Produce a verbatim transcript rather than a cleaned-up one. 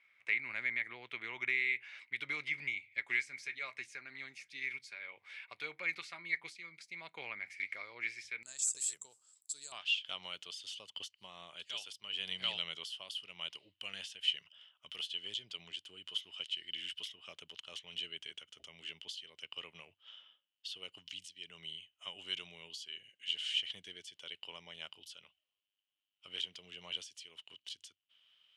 týdnu, nevím, jak dlouho to bylo, kdy mi to bylo divný, jakože jsem seděl a teď jsem neměl nic v té ruce, jo. A to je úplně to samé jako s tím, s tím alkoholem, jak jsi říkal, jo, že si sedneš a teď jako, co děláš? Kámo, je to se sladkostma, je to jo. se smaženým jídlem, je to s fast foodem, je to úplně se vším. A prostě věřím tomu, že tvoji posluchači, když už posloucháte podcast Longevity, tak to tam můžeme posílat jako rovnou. Jsou jako víc vědomí a uvědomujou si, že všechny ty věci tady kolem mají nějakou cenu. A věřím tomu, že máš asi cílovku třicet